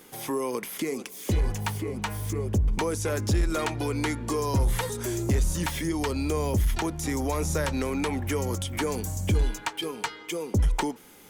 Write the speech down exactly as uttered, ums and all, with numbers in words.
Fraud, gang, gang, fraud. Boys are J Lambo nigga. Yes, if you enough. Put it one side, no, no, George, John, John, John, John. Cool.